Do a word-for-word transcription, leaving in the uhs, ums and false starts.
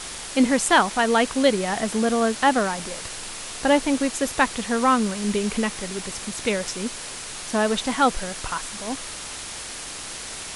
In herself I like Lydia as little as ever I did, but I think we've suspected her wrongly in being connected with this conspiracy, so I wish to help her if possible.